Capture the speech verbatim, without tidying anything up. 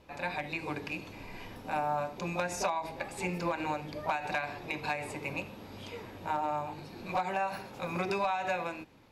ಪಾತ್ರ ಹಳ್ಳಿ ಹುಡುಗಿ, ತುಂಬ ಸಾಫ್ಟ್ ಸಿಂಧು ಅನ್ನುವಂಥ ಪಾತ್ರ ನಿಭಾಯಿಸಿದ್ದೀನಿ. ಬಹಳ ಮೃದುವಾದ ಒಂದು